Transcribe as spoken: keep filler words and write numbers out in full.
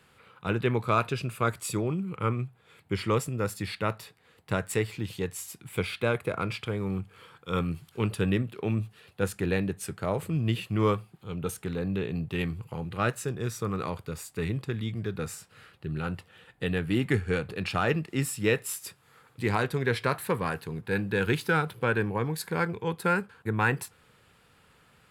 Alle demokratischen Fraktionen haben beschlossen, dass die Stadt tatsächlich jetzt verstärkte Anstrengungen ähm, unternimmt, um das Gelände zu kaufen. Nicht nur ähm, das Gelände, in dem Raum dreizehn ist, sondern auch das dahinterliegende, das dem Land N R W gehört. Entscheidend ist jetzt die Haltung der Stadtverwaltung, denn der Richter hat bei dem Räumungsklagenurteil gemeint,